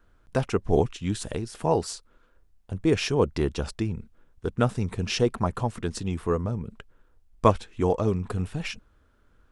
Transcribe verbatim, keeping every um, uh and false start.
That report, you say, is false. And be assured, dear Justine, that nothing can shake my confidence in you for a moment, but your own confession."